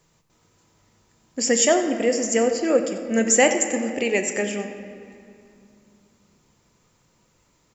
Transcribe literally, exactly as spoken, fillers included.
Но сначала мне придется сделать уроки, но обязательно с тобой привет скажу.